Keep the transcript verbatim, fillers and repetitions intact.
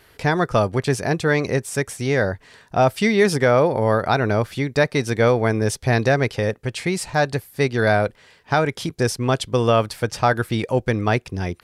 Camera Club, which is entering its sixth year. A few years ago, or I don't know, a few decades ago when this pandemic hit, Patrice had to figure out how to keep this much beloved photography open mic night